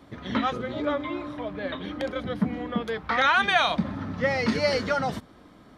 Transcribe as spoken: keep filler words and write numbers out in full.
Has venido a mí, joder, mientras me fumo uno de... ¡Cambio! Yeah, yeah, yo no...